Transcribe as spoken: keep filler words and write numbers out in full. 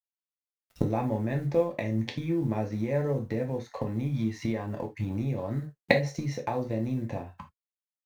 La momento, en kiu Maziero devos konigi sian opinion, estis alveninta.